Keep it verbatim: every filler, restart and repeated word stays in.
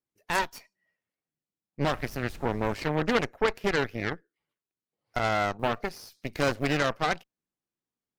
at Marcus underscore Motion. We're doing a quick hitter here, uh, Marcus, because we did our podcast